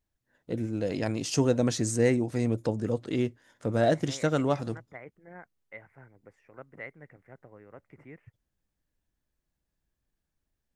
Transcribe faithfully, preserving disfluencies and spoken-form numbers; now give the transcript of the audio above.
ال... يعني الشغل ده ماشي ازاي، وفاهم التفضيلات ايه، فبقى بس قادر هي يشتغل لوحده. الشغلانه بتاعتنا، إيه، فاهمك، بس الشغلانه بتاعتنا كان فيها تغيرات كتير.